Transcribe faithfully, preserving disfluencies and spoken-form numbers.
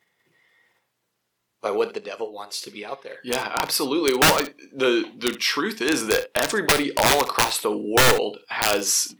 by what the devil wants to be out there. Yeah, absolutely. Well, I, the the truth is that everybody all across the world has